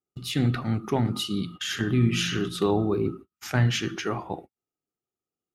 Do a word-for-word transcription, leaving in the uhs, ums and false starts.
敬腾撞击使律使则为藩士之后。